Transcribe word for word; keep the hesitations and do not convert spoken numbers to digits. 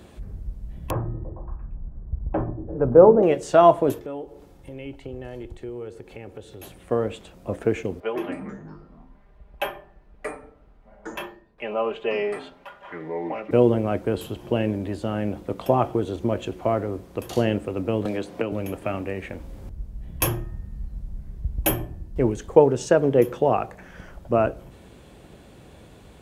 The building itself was built in eighteen ninety-two as the campus's first official building. In those days, when a building like this was planned and designed, the clock was as much a part of the plan for the building as building the foundation. It was, quote, a seven-day clock, but